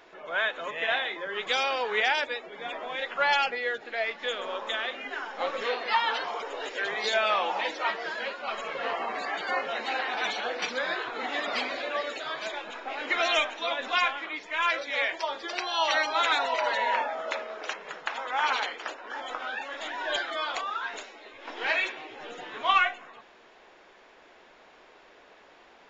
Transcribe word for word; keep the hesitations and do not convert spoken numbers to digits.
But, okay, there you go. We have it. We got quite a crowd here today, too, okay? There you go. Give a little, little clap to these guys here. Come on, give it all. They're wild over here. All right. Ready? Come on.